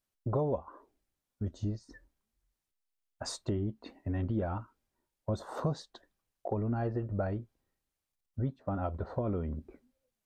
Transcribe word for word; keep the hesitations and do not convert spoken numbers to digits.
Goa, which is a state in India, was first colonized by which one of the following?